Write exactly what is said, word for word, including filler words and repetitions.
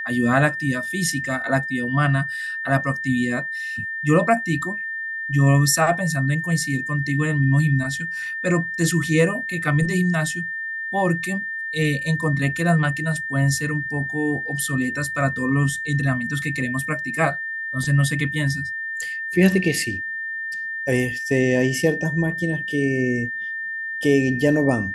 ayuda a la actividad física, a la actividad humana, a la proactividad. Yo lo practico. Yo estaba pensando en coincidir contigo en el mismo gimnasio, pero te sugiero que cambies de gimnasio porque eh, encontré que las máquinas pueden ser un poco obsoletas para todos los entrenamientos que queremos practicar. Entonces, no sé qué piensas. Fíjate que sí, este, hay ciertas máquinas que, que ya no van.